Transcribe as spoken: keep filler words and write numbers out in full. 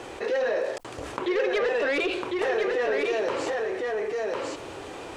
Get it. You're gonna give it three? You're gonna give it three? Get it, get it, get it, get it.